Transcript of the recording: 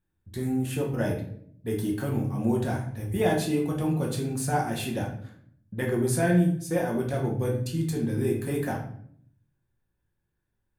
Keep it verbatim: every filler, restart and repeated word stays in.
tun Shoprite da ke Kano a mota tafiya ce kwatankwacin sa'a shida, daga bisani sai a bi ta babban titin da zai kai ka